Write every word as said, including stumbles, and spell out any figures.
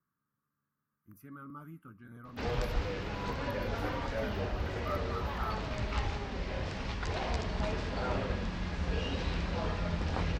Insieme al marito generò